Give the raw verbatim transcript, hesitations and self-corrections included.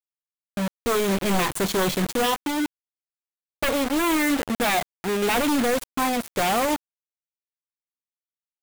being in that situation too often. But we've learned that letting those clients go